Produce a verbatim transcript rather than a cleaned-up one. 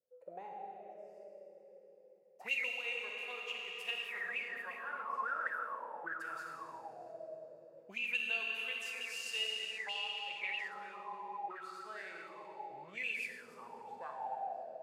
commands. Take away reproach and contempt from me, for I am hearing your testimony. Even though princes sin and talk against me, your slave uses understanding.